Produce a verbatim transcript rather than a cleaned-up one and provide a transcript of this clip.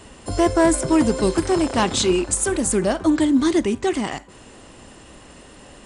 Peppers பொழுதுபோக்கு தொலைக்காட்சி, சுட சுட உங்கள் மனதை தொட.